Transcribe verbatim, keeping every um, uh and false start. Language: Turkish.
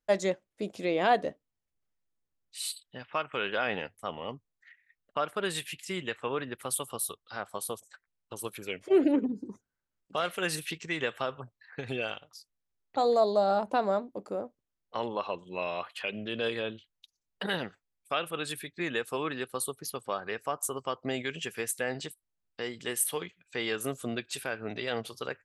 Acı Fikriye hadi. E, Farfaracı aynen tamam. Farfaracı Fikri ile favorili faso faso. Ha faso. Faso pizza. Farfaracı Fikri ile far... ya Allah Allah. Tamam oku. Allah Allah kendine gel. Farfaracı Fikri ile favorili faso fiso fahre. Fatsalı Fatma'yı görünce feslenci Feyle Soy Feyyaz'ın fındıkçı Ferhunde'yi anımsatarak